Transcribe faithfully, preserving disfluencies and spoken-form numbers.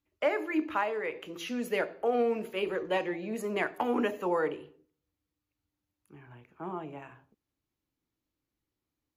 Every pirate can choose their own favorite letter using their own authority. And they're like, oh yeah.